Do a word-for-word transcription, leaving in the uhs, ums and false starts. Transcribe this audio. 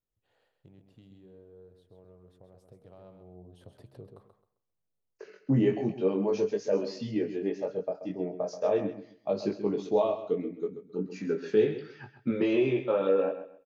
Community, euh, sur le- sur l'Instagram ou sur TikTok? Oui, écoute, euh, moi je fais ça aussi, euh, je dis, ça fait partie de mon passe-time, euh, surtout le soir, comme, comme, comme tu le fais. Mais euh,